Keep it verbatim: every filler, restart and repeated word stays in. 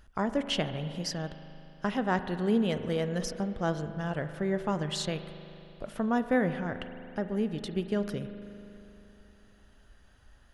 "Arthur Channing," he said, "I have acted leniently in this unpleasant matter for your father's sake, but from my very heart I believe you to be guilty."